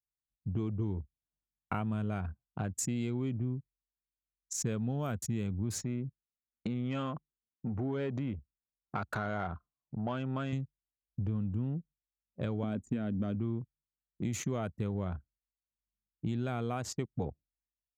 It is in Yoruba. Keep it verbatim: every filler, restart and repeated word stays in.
dòdò, àmàlà àti ewédú, sẹ̀mó àti ẹ̀gúsí, iyán, búrẹ́dì, àkàrà, mọ́ínmọ́ín, dùndún, ẹ̀wà àti àgbàdo, iṣu àtẹ̀wà, ilá alásèpọ̀.